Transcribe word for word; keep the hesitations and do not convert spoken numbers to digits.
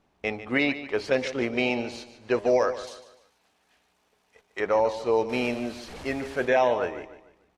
in Greek essentially means divorce. It also means infidelity.